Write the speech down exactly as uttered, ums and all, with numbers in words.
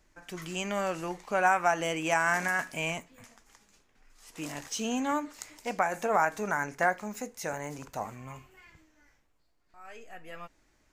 Lattughino, rucola, valeriana e spinacino, e poi ho trovato un'altra confezione di tonno. Poi abbiamo